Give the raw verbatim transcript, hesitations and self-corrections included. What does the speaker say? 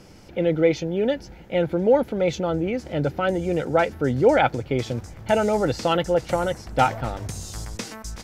integration units, and for more information on these and to find the unit right for your application, head on over to sonic electronics dot com.